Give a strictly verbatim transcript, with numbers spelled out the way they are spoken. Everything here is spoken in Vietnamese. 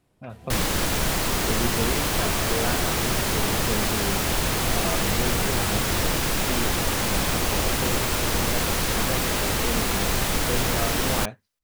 À, không. Bởi vì cái cảm thấy là cái người thì ờ, như thế là khi mà có tên bên ờ, bên ngoài ấy,